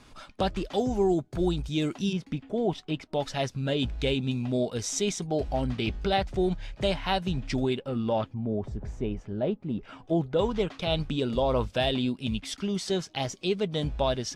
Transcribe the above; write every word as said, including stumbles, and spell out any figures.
But the overall point here is because Xbox has made gaming more accessible on their platform, they have enjoyed a lot more success lately. Although there can be a lot of value in exclusives, as evident by the